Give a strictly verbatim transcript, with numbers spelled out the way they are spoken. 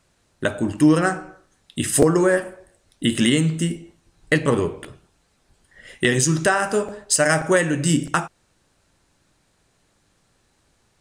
la cultura, i follower, i clienti e il prodotto. Il risultato sarà quello di